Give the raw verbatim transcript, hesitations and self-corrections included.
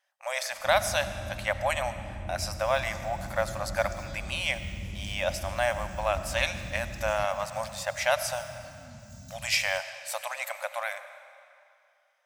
Мы, если вкратце, как я понял, создавали его как раз в разгар пандемии, и основная его была цель – это возможность общаться, будучи сотрудником, который